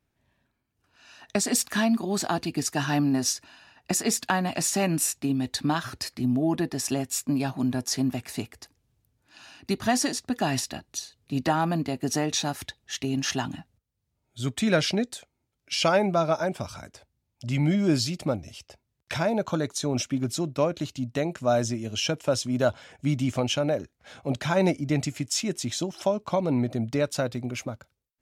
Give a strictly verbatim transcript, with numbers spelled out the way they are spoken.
Es ist kein großartiges Geheimnis. Es ist eine Essenz, die mit Macht die Mode des letzten Jahrhunderts hinwegfegt. Die Presse ist begeistert, die Damen der Gesellschaft stehen Schlange. Subtiler Schnitt, scheinbare Einfachheit. Die Mühe sieht man nicht. Keine Kollektion spiegelt so deutlich die Denkweise ihres Schöpfers wider wie die von Chanel. Und keine identifiziert sich so vollkommen mit dem derzeitigen Geschmack.